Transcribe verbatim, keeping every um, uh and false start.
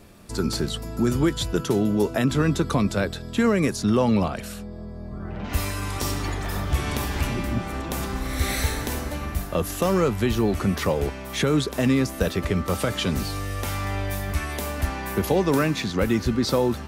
distances with which the tool will enter into contact during its long life. A thorough visual control shows any aesthetic imperfections. Before the wrench is ready to be sold,